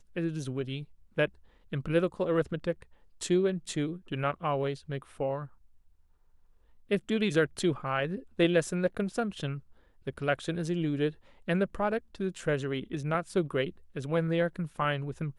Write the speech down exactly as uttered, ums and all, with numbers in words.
as it is witty, that in political arithmetic, two and two do not always make four. If duties are too high, they lessen the consumption, the collection is eluded, and the product to the treasury is not so great as when they are confined within